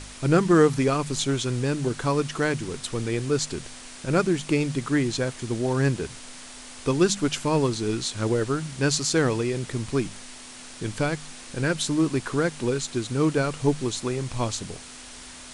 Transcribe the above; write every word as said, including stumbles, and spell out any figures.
A number of the officers and men were college graduates when they enlisted, and others gained degrees after the war ended. The list which follows is, however, necessarily incomplete. In fact, an absolutely correct list is no doubt hopelessly impossible.